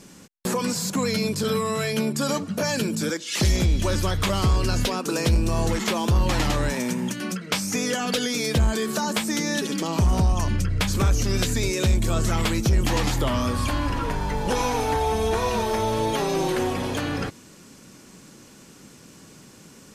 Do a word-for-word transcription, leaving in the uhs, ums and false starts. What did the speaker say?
From the screen to the ring, to the pen, to the king. Where's my crown? That's my bling. Always drama when I ring. See, I believe that if I see it in my heart, smash through the ceiling, cause I'm reaching for the stars. Whoa.